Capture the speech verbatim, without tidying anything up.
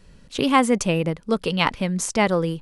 She hesitated, looking at him steadily.